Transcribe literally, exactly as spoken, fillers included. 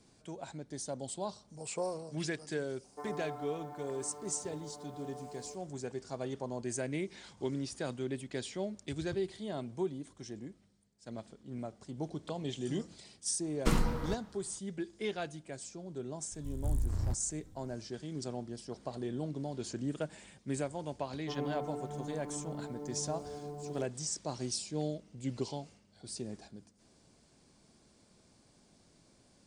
Ahmed Tessa, bonsoir. Bonsoir. Vous êtes pédagogue, spécialiste de l'éducation. Vous avez travaillé pendant des années au ministère de l'Éducation et vous avez écrit un beau livre que j'ai lu. Ça m'a, il m'a pris beaucoup de temps, mais je l'ai lu. C'est euh, l'impossible éradication de l'enseignement du français en Algérie. Nous allons bien sûr parler longuement de ce livre. Mais avant d'en parler, j'aimerais avoir votre réaction, Ahmed Tessa, sur la disparition du grand Hussein Aït Ahmed.